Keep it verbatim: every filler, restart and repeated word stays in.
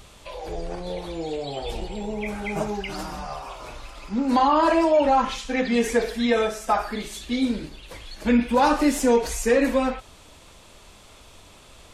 Mare oraș trebuie să fie ăsta, Crispin. În toate se observă